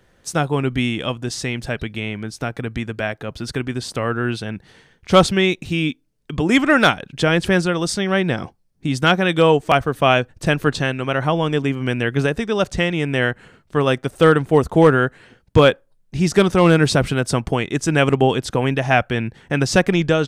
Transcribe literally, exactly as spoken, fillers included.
It's not going to be of the same type of game. It's not going to be the backups. It's going to be the starters. And trust me, he, believe it or not, Giants fans that are listening right now, he's not going to go five for five, ten for ten, no matter how long they leave him in there, because I think they left Tanny in there for like the third and fourth quarter, but he's going to throw an interception at some point. It's inevitable. It's going to happen. And the second he does,